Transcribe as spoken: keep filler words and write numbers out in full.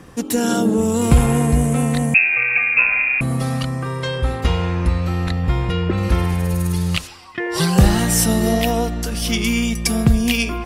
ほらそっと瞳